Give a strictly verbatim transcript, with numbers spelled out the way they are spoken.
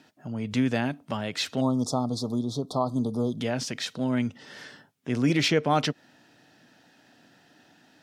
And we do that by exploring the topics of leadership, talking to great guests, exploring the leadership entrepreneur.